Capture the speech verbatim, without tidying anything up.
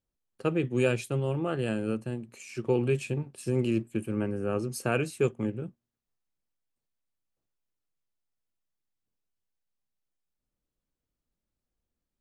Tabii bu yaşta normal yani zaten küçük olduğu için sizin gidip götürmeniz lazım. Servis yok muydu?